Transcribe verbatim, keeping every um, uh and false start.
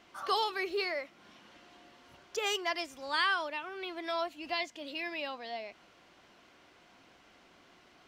Let's go over here. Dang, that is loud. I don't even know if you guys can hear me over there.